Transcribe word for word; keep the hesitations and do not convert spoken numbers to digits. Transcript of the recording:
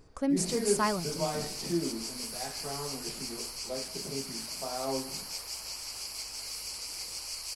Klimster's silent. Device too in the background, where she likes to paint these clouds.